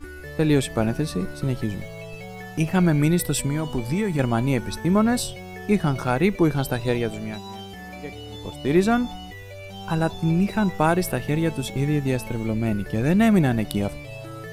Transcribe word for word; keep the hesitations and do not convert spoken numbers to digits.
Τελείωσε η παρένθεση, συνεχίζουμε. Είχαμε μείνει στο σημείο που δύο Γερμανοί επιστήμονες είχαν χαρεί που είχαν στα χέρια τους μια και την υποστήριζαν, αλλά την είχαν πάρει στα χέρια τους ήδη διαστρεβλωμένη και δεν έμειναν εκεί αυτοί.